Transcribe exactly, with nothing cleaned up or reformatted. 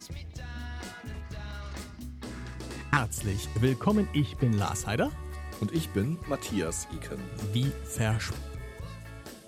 Herzlich willkommen, ich bin Lars Heider. Und ich bin Matthias Iken. Wie versprochen.